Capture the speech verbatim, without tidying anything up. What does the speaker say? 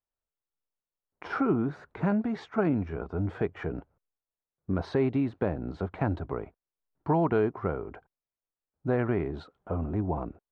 Truth can be stranger than fiction. Mercedes-Benz of Canterbury, Broad Oak Road. There is only one.